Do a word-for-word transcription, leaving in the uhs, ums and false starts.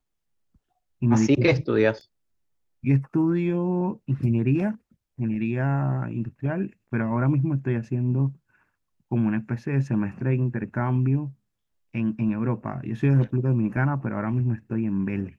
y me Así dedico, que estudias. yo estudio ingeniería, ingeniería industrial, pero ahora mismo estoy haciendo como una especie de semestre de intercambio en, en Europa. Yo soy de República Dominicana, pero ahora mismo estoy en Bélgica.